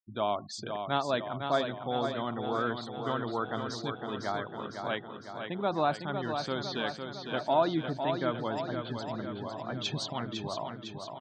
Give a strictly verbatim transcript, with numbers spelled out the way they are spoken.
dog sick. Dog not like I'm fighting a cold, going to work, going to work, I'm a sniffly guy at work. Like, think about the last time you were so sick that all you could think of was, I just want to be well. I just want to be well.